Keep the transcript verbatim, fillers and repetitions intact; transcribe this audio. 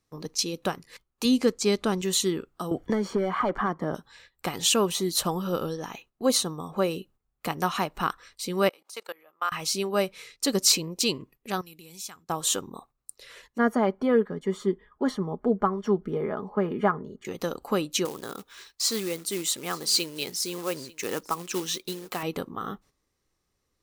的阶段。第一个阶段就是呃，那些害怕的感受是从何而来，为什么会感到害怕，是因为这个人吗？还是因为这个情境让你联想到什么？那再来第二个就是为什么不帮助别人会让你觉得愧疚呢？是源自于什么样的信念？是因为你觉得帮助是应该的吗？